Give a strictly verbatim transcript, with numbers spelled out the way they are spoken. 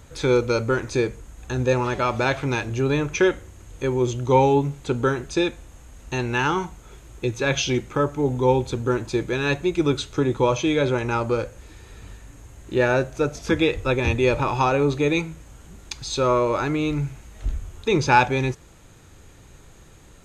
to the burnt tip. And then when I got back from that Julian trip, it was gold to burnt tip, and now it's actually purple gold to burnt tip, and I think it looks pretty cool. I'll show you guys right now, but yeah, that's to get like an idea of how hot it was getting. So I mean, things happen. It's